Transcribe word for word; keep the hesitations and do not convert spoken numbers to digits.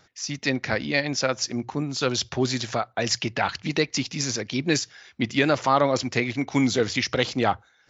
sieht den K I-Einsatz im Kundenservice positiver als gedacht. Wie deckt sich dieses Ergebnis mit Ihren Erfahrungen aus dem täglichen Kundenservice? Sie sprechen ja